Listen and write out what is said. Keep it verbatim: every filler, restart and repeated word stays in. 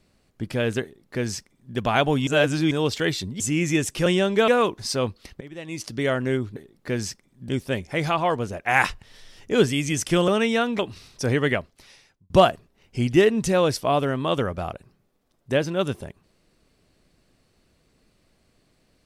because because the Bible uses that as an illustration. It's easy as killing a young goat. So maybe that needs to be our new because new thing. Hey, how hard was that? Ah, it was easy as killing a young goat. So here we go. But he didn't tell his father and mother about it. There's another thing.